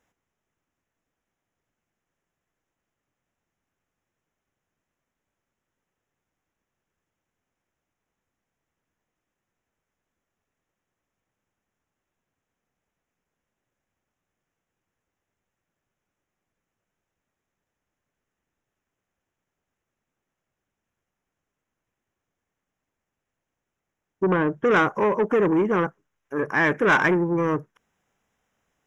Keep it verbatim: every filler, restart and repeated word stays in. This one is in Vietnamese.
Nhưng mà tức là ô- ok đồng ý rằng là ờ, à, tức là anh